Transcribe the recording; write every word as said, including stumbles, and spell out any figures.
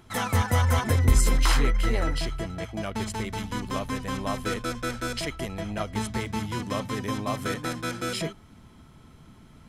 Make me some chicken, chicken McNuggets, baby, you love it and love it. Chicken and nuggets, baby, you love it and love it. Chicken.